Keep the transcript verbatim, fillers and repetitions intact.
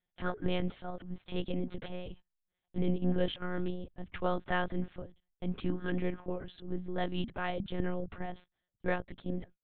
Count Mansfeld was taken into pay, and an English army of twelve thousand foot and two hundred horse was levied by a general press throughout the kingdom.